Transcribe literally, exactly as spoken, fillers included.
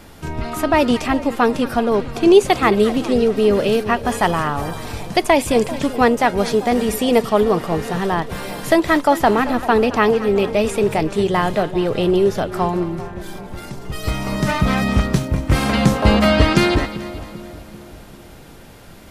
สบายดีท่านผู้ฟังที่เคารพที่นี่สถานีวิทยุ วี โอ เอ ภาคภาษาลาวกระจายเสียงทุกๆวันจากวอชิงตันดีซีนครหลวงของสหรัฐซึ่งท่านก็สามารถรับฟังได้ทางอินเทอร์เน็ตได้เช่นกันที่ ลาว ดอท วี โอ เอ นิวส์ ดอท คอม